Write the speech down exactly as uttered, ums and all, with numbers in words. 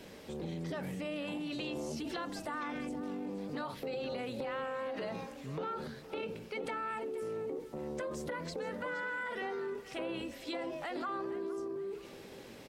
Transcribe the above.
Gefeliciteerd, Flapstaart. Nog vele jaren mag ik de taart tot straks bewaren. Geef je een hand.